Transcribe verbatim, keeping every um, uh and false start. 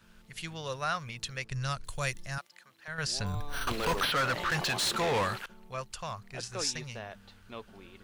If you will allow me to make a not quite apt comparison, books are the printed score, while talk is the singing. Let's go use that milkweed.